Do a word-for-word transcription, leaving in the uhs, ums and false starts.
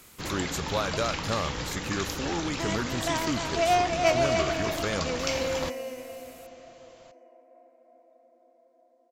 Food Supply dot com. Secure four-week emergency food kits for each member of your family.